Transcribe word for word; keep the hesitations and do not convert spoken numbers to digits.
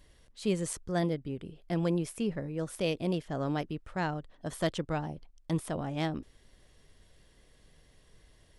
She is a splendid beauty, and when you see her, you'll say any fellow might be proud of such a bride, and so I am.